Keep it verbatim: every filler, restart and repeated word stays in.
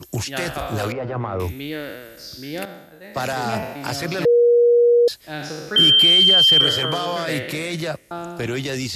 usted ja, la había llamado Mia, Mia, para Mia, hacerle y que ella se reservaba y que ella, pero ella dice